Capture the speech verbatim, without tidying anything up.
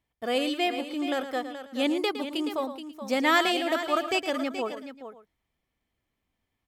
railway booking clerk എന്റെ booking form ജനാലയിലൂടെ പുറത്തേക്കെറിഞ്ഞപ്പോൾ